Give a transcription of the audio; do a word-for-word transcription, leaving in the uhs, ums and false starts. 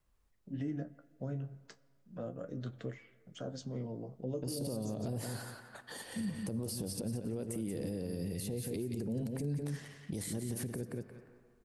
ليه لا؟ واي نوت؟ رأي الدكتور مش عارف اسمه ايه، والله والله يا كل اسطى الناس انا بتستخدمه. طب بص يا اسطى، انت دلوقتي آه، شايف ايه اللي ممكن يخلي فكره